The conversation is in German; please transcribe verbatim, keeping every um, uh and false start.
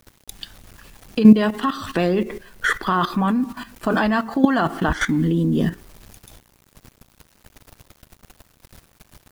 In der Fachwelt sprach man von einer Colaflaschenlinie.